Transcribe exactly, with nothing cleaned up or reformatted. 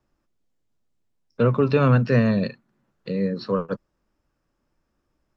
Creo que últimamente, eh, sobre